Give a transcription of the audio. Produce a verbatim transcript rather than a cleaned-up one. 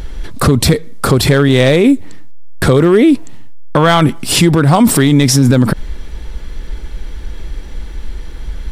Cote- Coterie, Coterie, around Hubert Humphrey, Nixon's Democrat.